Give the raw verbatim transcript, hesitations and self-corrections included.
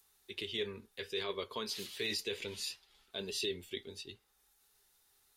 be coherent if they have a constant phase difference and the same frequency.